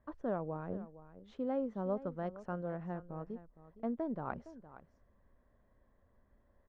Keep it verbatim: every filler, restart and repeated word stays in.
After a while, she lays a lot of eggs under her body and then dies.